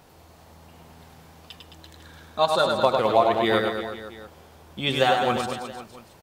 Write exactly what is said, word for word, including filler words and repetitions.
I also have a bucket of water here. Use that one